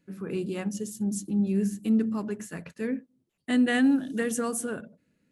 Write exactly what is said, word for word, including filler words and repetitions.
for A D M systems in youth in the public sector. And then there's also